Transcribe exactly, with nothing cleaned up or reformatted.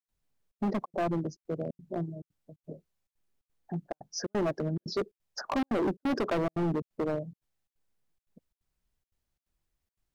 見たことあるんですけど、あのなんかすごいなと思います。そこまで行くとかじゃないんですけど、